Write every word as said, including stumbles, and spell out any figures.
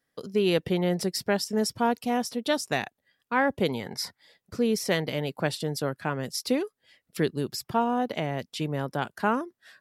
The opinions expressed in this podcast are just that, our opinions. Please send any questions or comments to fruit loops pod at gmail dot com